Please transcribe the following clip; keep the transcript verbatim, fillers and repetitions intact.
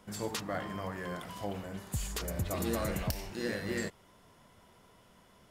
Talk about, you know, your opponents, uh, John yeah. Jones. Yeah, yeah.